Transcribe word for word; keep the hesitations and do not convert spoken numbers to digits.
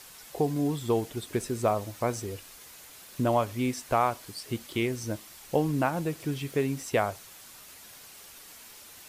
como os outros precisavam fazer. Não havia status, riqueza ou nada que os diferenciasse.